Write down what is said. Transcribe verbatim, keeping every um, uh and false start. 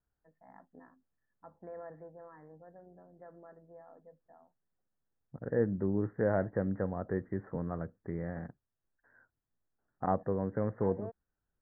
है अपना। अपने मर्जी के मालिक हो तुम तो, जब मर्जी आओ जब जाओ। अरे दूर से हर चमचमाती चीज सोना लगती है। आप तो कम से कम सौ दो। अरे